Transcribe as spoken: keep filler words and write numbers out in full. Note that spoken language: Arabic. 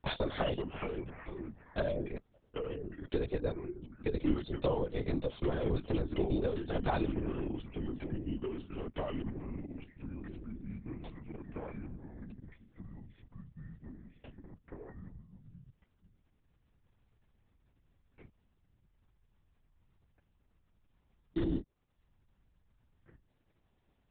احسن حاجه كده كده كده كده مش مطور كده انت في معايا قلت ناس جديده وتتعلم